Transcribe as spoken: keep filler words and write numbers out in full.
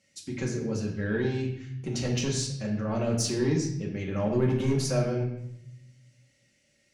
It's because it was a very contentious and drawn-out series. It made it all the way to Game seven.